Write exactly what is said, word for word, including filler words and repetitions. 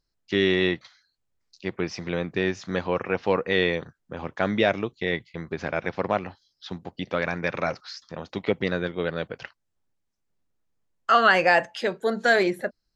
que, que pues simplemente es mejor, refor- eh, mejor cambiarlo que, que empezar a reformarlo. Es un poquito a grandes rasgos. Digamos, ¿tú qué opinas del gobierno de Petro? Oh my God, qué punto de vista